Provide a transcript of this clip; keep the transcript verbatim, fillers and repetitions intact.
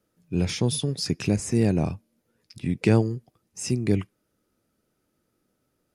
La chanson s'est classée à la du Gaon Singles Chart.